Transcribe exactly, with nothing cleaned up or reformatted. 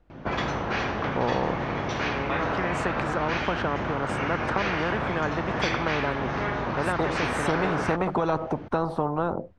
iki bin sekiz Avrupa Şampiyonası'nda tam yarı finalde bir takıma eğlendik. Semih, Semih gol attıktan sonra